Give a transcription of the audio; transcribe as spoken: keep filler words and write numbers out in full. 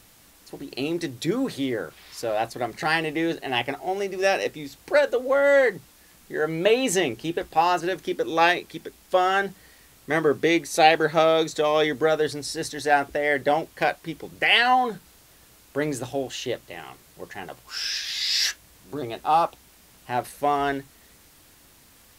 That's what we aim to do here. So that's what I'm trying to do, and I can only do that if you spread the word. You're amazing. Keep it positive, keep it light, keep it fun. Remember, big cyber hugs to all your brothers and sisters out there. Don't cut people down. Brings the whole ship down. We're trying to bring it up, have fun,